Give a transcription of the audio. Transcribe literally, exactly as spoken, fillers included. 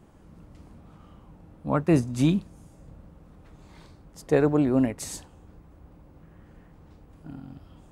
What is G? Stirrable units. Uh,